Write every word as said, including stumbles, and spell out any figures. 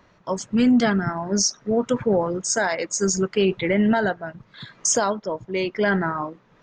of Mindanao's waterfall sites is located in Malabang, south of Lake Lanao.